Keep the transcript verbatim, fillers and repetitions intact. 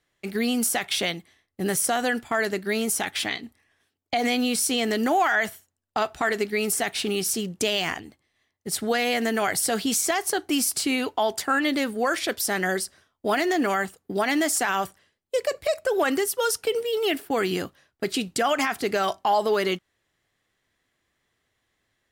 the green section, in the southern part of the green section. And then you see in the north up part of the green section, you see Dan. It's way in the north. So he sets up these two alternative worship centers, one in the north, one in the south. You could pick the one that's most convenient for you, but you don't have to go all the way to